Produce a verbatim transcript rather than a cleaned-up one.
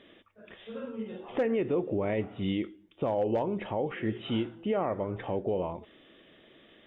塞涅德古埃及早王朝时期第二王朝国王。